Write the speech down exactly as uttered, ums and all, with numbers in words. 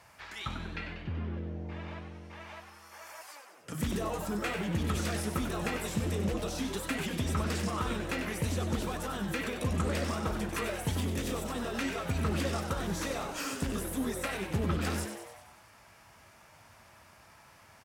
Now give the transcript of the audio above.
Wieder auf nem Airbnb, die Scheiße wiederholt sich mit dem Unterschied, dass du hier diesmal nicht mal einen Punkt bist. Ich hab mich weiterentwickelt und du immer noch depressed. Ich geb dich aus meiner Liga, wie du hier nach deinem Share. Du bist suicidal, Brudi, kannst